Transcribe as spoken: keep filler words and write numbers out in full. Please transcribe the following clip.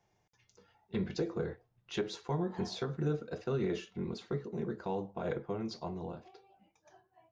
In particular, Chipp's former Conservative affiliation was frequently recalled by opponents on the left.